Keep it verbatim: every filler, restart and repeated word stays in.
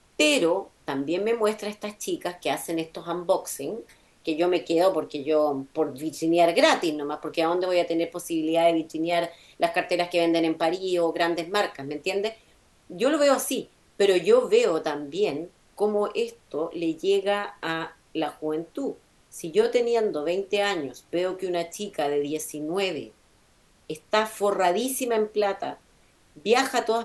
Pero también me muestra a estas chicas que hacen estos unboxing, que yo me quedo porque yo, por vitrinear gratis nomás, porque ¿a dónde voy a tener posibilidad de vitrinear las carteras que venden en París o grandes marcas, ¿me entiendes? Yo lo veo así, pero yo veo también cómo esto le llega a la juventud. Si yo teniendo veinte años veo que una chica de diecinueve está forradísima en plata, viaja a todas